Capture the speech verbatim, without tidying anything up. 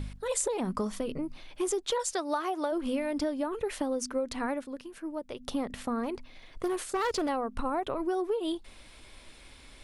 I say, Uncle Phaeton, is it just to lie low here until yonder fellows grow tired of looking for what they can't find, then have flight on our part, or will we...